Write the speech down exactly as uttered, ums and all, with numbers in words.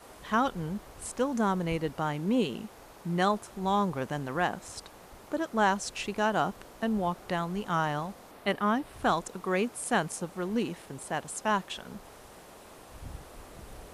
Houghton, still dominated by me, knelt longer than the rest, but at last she got up and walked down the aisle, and I felt a great sense of relief and satisfaction.